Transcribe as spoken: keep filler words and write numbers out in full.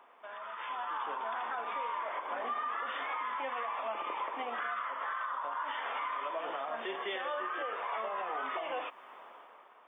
谢谢。然后还有这个，哎，接不了了，那个。好的，我来帮你拿，谢谢，谢谢。然后这个，这个。